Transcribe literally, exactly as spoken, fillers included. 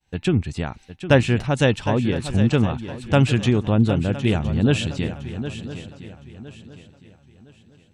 的政治家，但是他在朝野从政啊，当时只有短短的两年的时间。